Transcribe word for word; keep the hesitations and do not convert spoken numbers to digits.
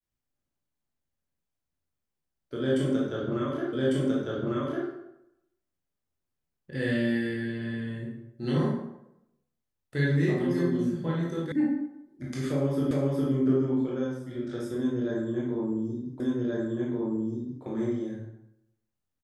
¿Tú le achuntaste alguna otra? ¿Tú le achuntaste alguna otra? Eh, ¿no? ¿Qué Perdí porque famoso, puse pin- Juanito Pérez. qué famoso, famoso pintor dibujó las ilustraciones de la Divina Comi- de la Divina Comi- Comedia?